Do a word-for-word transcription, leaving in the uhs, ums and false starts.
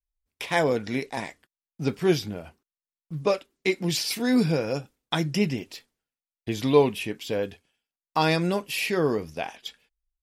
cowardly act. The prisoner. But it was through her I did it. His lordship said, I am not sure of that.